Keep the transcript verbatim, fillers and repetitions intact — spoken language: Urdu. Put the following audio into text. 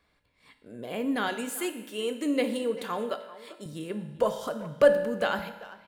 میں نالی سے گیند نہیں اٹھاؤں گا۔ یہ بہت بدبودار ہے۔